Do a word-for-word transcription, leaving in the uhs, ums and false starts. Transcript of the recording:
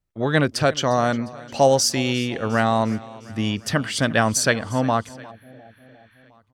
We're going to touch on policy around the ten percent down second home occupancy.